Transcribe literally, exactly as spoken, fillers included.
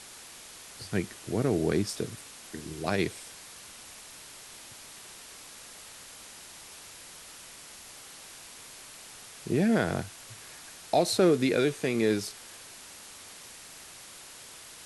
It's like, what a waste of your life. Yeah. Also, the other thing is